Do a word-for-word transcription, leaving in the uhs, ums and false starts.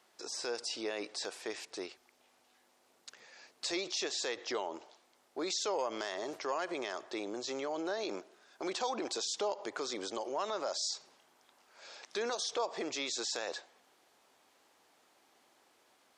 thirty-eight to fifty. "Teacher," said John, "we saw a man driving out demons in your name, and we told him to stop because he was not one of us." "Do not stop him," Jesus said.